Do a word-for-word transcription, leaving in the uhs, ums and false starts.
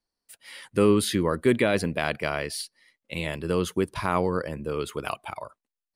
those who are good guys and bad guys, and those with power and those without power.